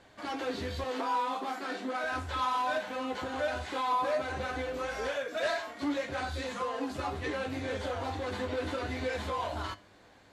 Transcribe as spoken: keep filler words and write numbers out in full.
Manger pendant, passage jouer à la salle, dans pour l'instant, tous les quatre saisons, vous savez qu'il y a une liaison, parfois je me sens liaison.